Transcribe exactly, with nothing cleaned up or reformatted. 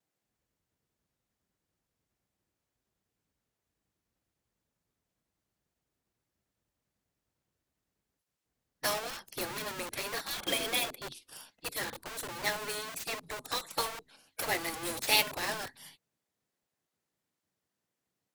Đâu á, kiểu như là mình thấy nó hot lên ấy thì thi thoảng cũng rủ nhau đi xem phim hot không, có phải là nhiều trend quá mà.